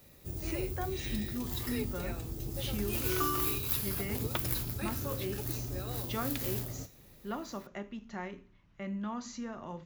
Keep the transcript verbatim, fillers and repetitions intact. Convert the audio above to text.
Symptoms include fever, chills, headache, muscle aches, joint aches, loss of appetite, and nausea or